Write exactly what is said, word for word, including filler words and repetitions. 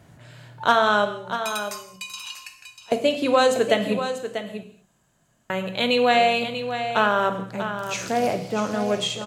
Um, um, I think he was, but then he was, but then he anyway. Anyway, um, I, um, Trey, I don't know which.